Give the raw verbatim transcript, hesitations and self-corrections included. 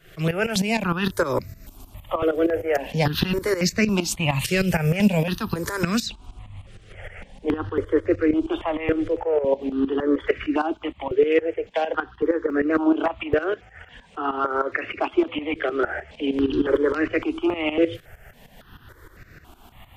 Muy buenos días, Roberto. Hola, buenos días. Y al frente de esta investigación también, Roberto, cuéntanos. Mira, pues este proyecto sale un poco de la necesidad de poder detectar bacterias de manera muy rápida, uh, casi casi a pie de cama. Y la relevancia que tiene es